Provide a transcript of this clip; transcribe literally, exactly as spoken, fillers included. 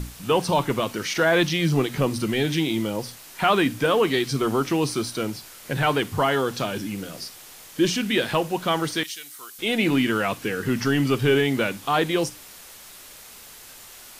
They'll talk about their strategies when it comes to managing emails, how they delegate to their virtual assistants, and how they prioritize emails. This should be a helpful conversation for any leader out there who dreams of hitting that ideal